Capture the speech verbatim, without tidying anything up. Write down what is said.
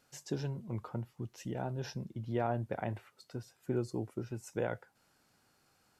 buddhistischen und konfuzianischen Idealen beeinflusstes philosophisches Werk.